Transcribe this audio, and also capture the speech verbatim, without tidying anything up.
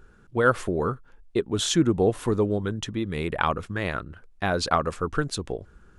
Wherefore, it was suitable for the woman to be made out of man, as out of her principle.